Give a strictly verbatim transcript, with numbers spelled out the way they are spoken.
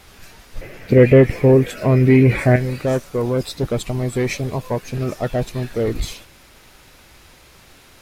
Threaded holes on the handguard provides the customization of optional attachment rails.